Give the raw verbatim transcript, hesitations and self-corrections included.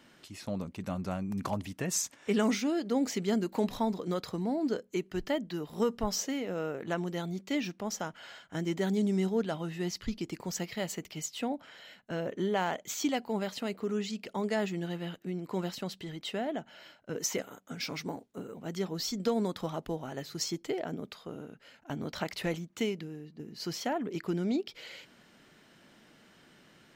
qui sont dans, qui est dans, dans une grande vitesse. Et l'enjeu, donc, c'est bien de comprendre notre monde et peut-être de repenser euh, la modernité. Je pense à un des derniers numéros de la revue Esprit qui était consacré à cette question. Euh, la, si la conversion écologique engage une, réver, une conversion spirituelle, euh, c'est un, un changement, euh, on va dire aussi dans notre rapport à la société, à notre, euh, à notre actualité de, de sociale, économique.